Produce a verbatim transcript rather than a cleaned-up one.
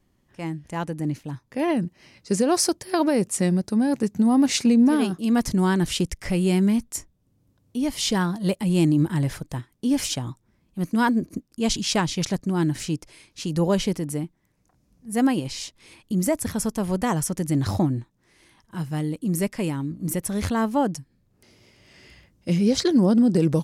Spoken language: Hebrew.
כן, תיארת את זה נפלא. כן, שזה לא סותר בעצם, את אומרת, זה תנועה משלימה. תראי, אם התנועה הנפשית קיימת, אי אפשר לעיין עם א' אותה. אי אפשר. אם התנועה, יש אישה שיש לה תנועה נפשית, שהיא דורשת את זה, זה מה יש. עם זה צריך לעשות עבודה, לעשות את זה נכון. אבל אם זה קיים, עם זה צריך לעבוד. יש לנו עוד מודל